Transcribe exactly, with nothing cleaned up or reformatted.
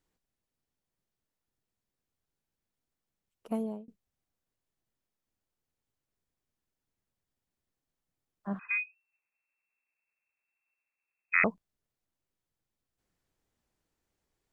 ¿Qué hay ahí? Ah,